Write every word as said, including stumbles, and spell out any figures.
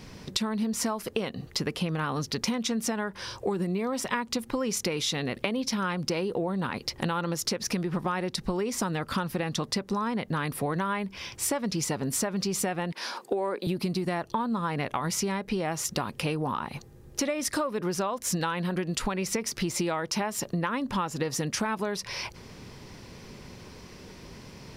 turn himself in to the Cayman Islands Detention Center or the nearest active police station at any time, day or night. Anonymous tips can be provided to police on their confidential tip line at nine four nine, seven seven seven seven, or you can do that online at r c i p s dot k y. Today's COVID results: nine hundred twenty-six P C R tests, nine positives in travelers.